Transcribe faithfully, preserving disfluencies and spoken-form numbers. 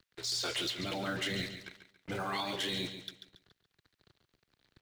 such as metallurgy, mineralogy,